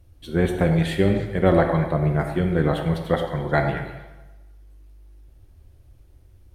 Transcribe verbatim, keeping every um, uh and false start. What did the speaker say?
de esta emisión era la contaminación de las muestras con uranio.